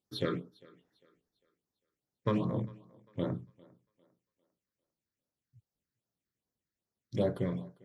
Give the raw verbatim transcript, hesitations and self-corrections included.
seul. Comprends. Ouais. D'accord.